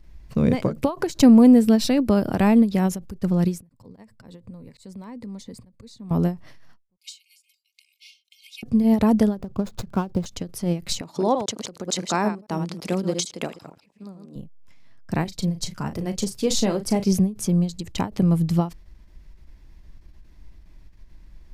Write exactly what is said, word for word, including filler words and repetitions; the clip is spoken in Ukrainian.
Ну, не, поки що ми не знайшли, бо реально я запитувала різних колег, кажуть, ну, якщо знайдемо, щось напишемо, але поки що не знаходимо. Я б не радила також чекати, що це якщо хлопчик, то почекаємо там до трьох до чотирьох років. Ну, ні. Краще не чекати. Найчастіше оця різниця між дівчатами в два